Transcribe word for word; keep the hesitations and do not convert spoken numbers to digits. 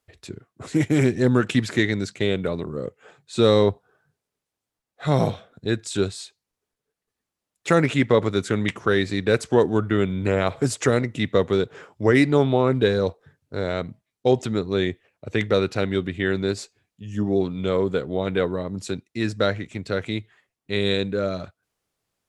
Me too. Emmerich keeps kicking this can down the road. So, oh, it's just trying to keep up with it's going to be crazy. That's what we're doing now. It's trying to keep up with it. Waiting on Wan'Dale. Um, ultimately, I think by the time you'll be hearing this, you will know that Wan'Dale Robinson is back at Kentucky. And uh,